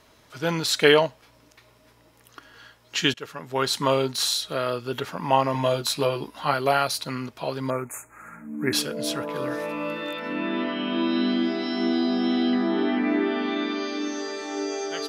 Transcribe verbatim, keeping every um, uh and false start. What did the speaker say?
Within the scale, choose different voice modes, uh, the different mono modes, low, high, last, and the poly modes, reset and circular. Next,